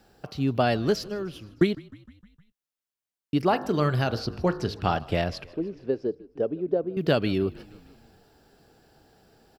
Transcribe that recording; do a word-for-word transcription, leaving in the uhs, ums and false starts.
To you by listeners. Read. If you'd like to learn how to support this podcast, please visit w w w